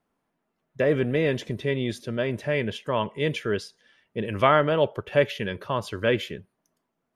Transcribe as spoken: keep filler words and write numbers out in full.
David Minge continues to maintain a strong interest in environmental protection and conservation.